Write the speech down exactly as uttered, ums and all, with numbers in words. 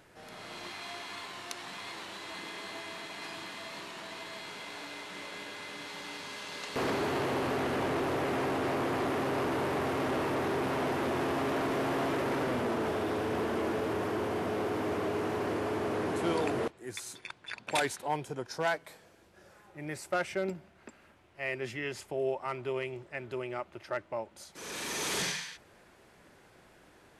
Is placed onto the track in this fashion and is used for undoing and doing up the track bolts.